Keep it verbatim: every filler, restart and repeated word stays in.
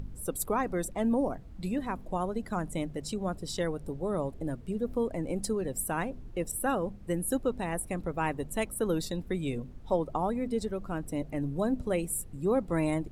subscribers, and more. Do you have quality content that you want to share with the world in a beautiful and intuitive site? If so, then Superpass can provide the tech solution for you. Hold all your digital content in one place, your brand,